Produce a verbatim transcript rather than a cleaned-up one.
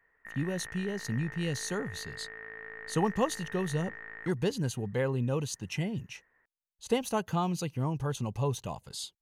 U S P S and U P S services. So when postage goes up, your business will barely notice the change. Stamps dot com is like your own personal post office.